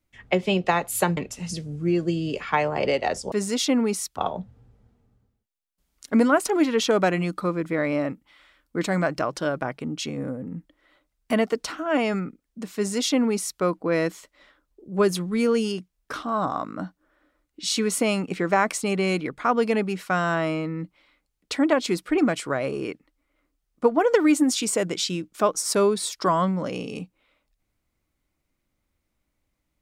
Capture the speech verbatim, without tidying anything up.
I think that's something that has really highlighted as well. Physician we spoke. I mean, last time we did a show about a new COVID variant, we were talking about Delta back in June. And at the time, the physician we spoke with was really calm. She was saying, if you're vaccinated, you're probably going to be fine. Turned out she was pretty much right. But one of the reasons she said that she felt so strongly